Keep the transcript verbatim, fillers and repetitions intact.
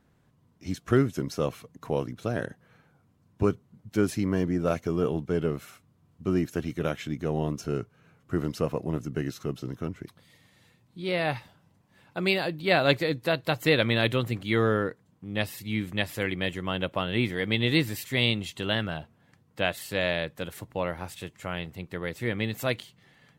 he's proved himself a quality player. But does he maybe lack a little bit of belief that he could actually go on to prove himself at one of the biggest clubs in the country? Yeah. I mean, yeah, like that. That's it. I mean, I don't think you're you've necessarily made your mind up on it either. I mean, it is a strange dilemma that uh, that a footballer has to try and think their way through. I mean, it's like